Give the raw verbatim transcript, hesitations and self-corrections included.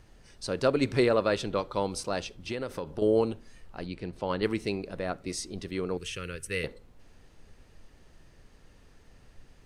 So w p elevation dot com slash Jennifer Bourne. Uh, you can find everything about this interview and all the show notes there.